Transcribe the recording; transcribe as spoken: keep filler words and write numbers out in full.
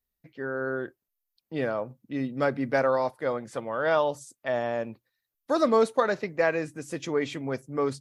you're, you know, you might be better off going somewhere else. And for the most part, I think that is the situation with most